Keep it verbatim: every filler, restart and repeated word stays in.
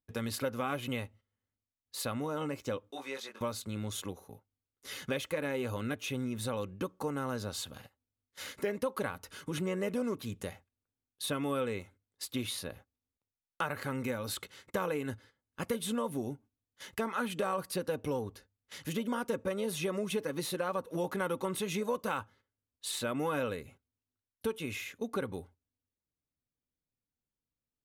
Budete myslet vážně. Samuel nechtěl uvěřit vlastnímu sluchu. Veškeré jeho nadšení vzalo dokonale za své. Tentokrát už mě nedonutíte. Samueli, stiž se. Archangelsk, Tallinn a teď znovu? Kam až dál chcete plout? Vždyť máte peněz, že můžete vysedávat u okna do konce života. Samueli, totiž u krbu.